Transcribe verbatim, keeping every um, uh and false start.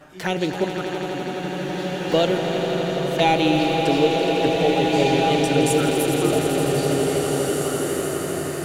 kind of incorporate butter, fatty, delicious, into the